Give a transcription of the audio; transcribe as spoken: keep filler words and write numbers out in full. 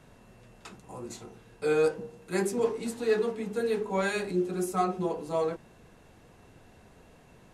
Odlično. E, recimo, isto jedno pitanje koje je interesantno za one